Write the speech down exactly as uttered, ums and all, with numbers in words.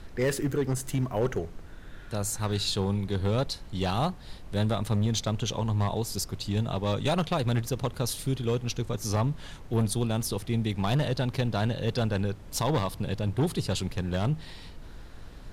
Der ist übrigens Team Auto. Das habe ich schon gehört, ja. Werden wir am Familienstammtisch auch nochmal ausdiskutieren. Aber ja, na klar, ich meine, dieser Podcast führt die Leute ein Stück weit zusammen. Und so lernst du auf dem Weg meine Eltern kennen, deine Eltern, deine zauberhaften Eltern durfte ich ja schon kennenlernen.